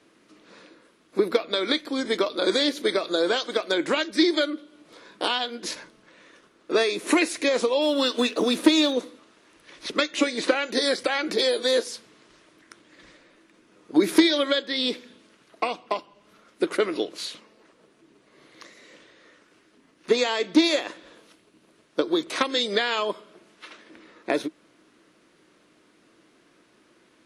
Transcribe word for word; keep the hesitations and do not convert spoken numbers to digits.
We've got no liquid, we've got no this, we've got no that, we've got no drugs even, and they frisk us, and all we, we, we feel, just make sure you stand here, stand here, this. We feel already, oh, oh, the criminals. The idea that we're coming now, as we